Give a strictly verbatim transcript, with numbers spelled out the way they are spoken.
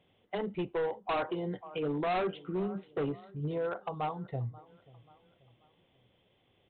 and people are in a large green space near a mountain.